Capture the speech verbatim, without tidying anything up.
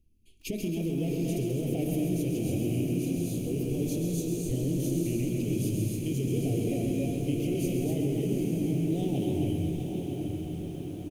Checking other records to verify things such as names, birthplaces, parents, and ages is a good idea because the writer